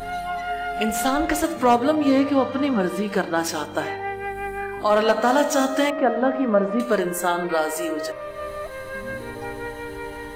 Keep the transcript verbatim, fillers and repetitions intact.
इंसान के साथ प्रॉब्लम यह है कि वो अपनी मर्जी करना चाहता है और अल्लाह ताला चाहते हैं कि अल्लाह की मर्जी पर इंसान राजी हो जाए।